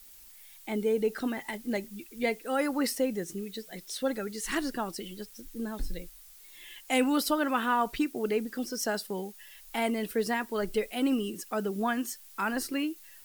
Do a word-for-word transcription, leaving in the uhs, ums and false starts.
And they, they come at, like, like, oh, I always say this. And we just, I swear to God, we just had this conversation just in the house today. And we was talking about how people, they become successful. And then, for example, like, their enemies are the ones, honestly,